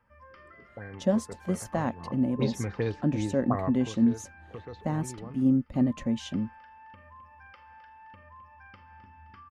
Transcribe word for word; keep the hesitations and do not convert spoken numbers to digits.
Just this fact enables, under certain conditions, fast beam penetration.